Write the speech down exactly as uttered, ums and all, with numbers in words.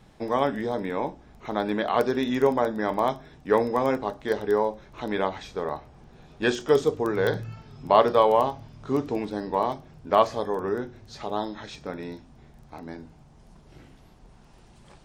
영광을 위하며 하나님의 아들이 이로 말미암아 영광을 받게 하려 함이라 하시더라. 예수께서 본래 마르다와 그 동생과 나사로를 사랑하시더니. 아멘.